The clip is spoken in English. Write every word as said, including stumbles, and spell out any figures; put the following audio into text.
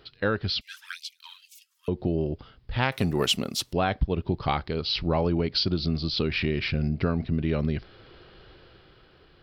Erica Smith has local PAC endorsements: Black Political Caucus, Raleigh Wake Citizens Association, Durham Committee on the